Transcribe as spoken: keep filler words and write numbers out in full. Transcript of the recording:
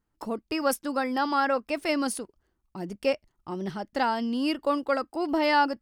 ಖೊಟ್ಟಿ ವಸ್ತುಗಳ್ನ ಮಾರೋಕೆ ಫೇಮಸ್ಸು, ಅದ್ಕೇ ಅವ್ನ್ ಹತ್ರ ನೀರ್ ಕೊಂಡ್ಕೊಳಕ್ಕೂ ಭಯ ಆಗತ್ತೆ.